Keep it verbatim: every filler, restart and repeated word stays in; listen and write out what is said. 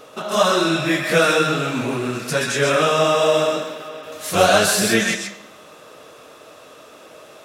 قلبك الملتجى فأسرج